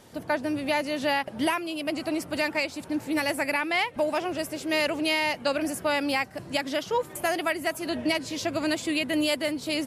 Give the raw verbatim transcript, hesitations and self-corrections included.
To w każdym wywiadzie, że dla mnie nie będzie to niespodzianka, jeśli w tym finale zagramy, bo uważam, że jesteśmy równie dobrym zespołem jak, jak Rzeszów. Stan rywalizacji do dnia dzisiejszego wynosił jeden jeden, dzisiaj jest